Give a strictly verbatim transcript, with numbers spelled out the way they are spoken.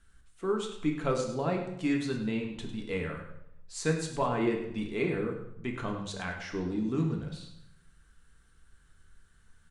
First, because light gives a name to the air, since by it the air becomes actually luminous.